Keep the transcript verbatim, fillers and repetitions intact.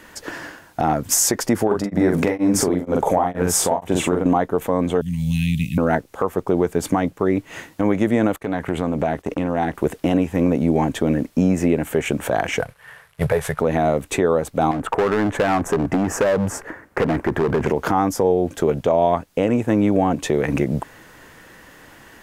Uh, sixty-four D B of gain, so even the quietest, softest ribbon microphones are going to allow you to interact perfectly with this mic pre. And we give you enough connectors on the back to interact with anything that you want to in an easy and efficient fashion. You basically have T R S balanced quarter-inch outs and D subs connected to a digital console, to a D A W, anything you want to, and get